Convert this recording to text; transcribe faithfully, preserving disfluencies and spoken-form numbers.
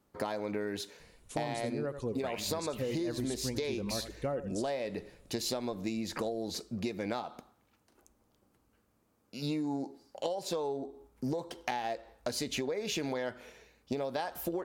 Islanders. And, you know, some of his mistakes led to some of these goals given up. You also look at a situation where, you know, that